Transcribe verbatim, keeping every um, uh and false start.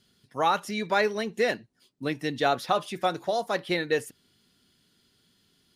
Brought to you by LinkedIn. LinkedIn Jobs helps you find the qualified candidates